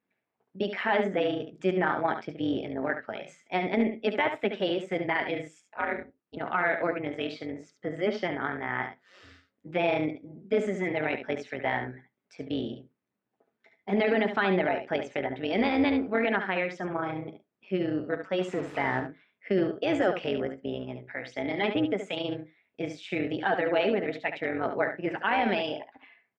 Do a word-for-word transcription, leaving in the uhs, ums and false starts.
because they did not want to be in the workplace. And and if that's the case, and that is our, you know, our organization's position on that, then this isn't the right place for them to be. And they're going to find the right place for them to be. And then, and then we're going to hire someone who replaces them, who is okay with being in person. And I think the same is true the other way with respect to remote work, because I am a,